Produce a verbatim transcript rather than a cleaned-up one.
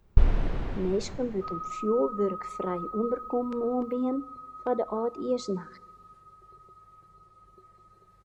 Minsken wurdt in fjoerwurkfrij ûnderkommen oanbean foar de âldjiersnacht.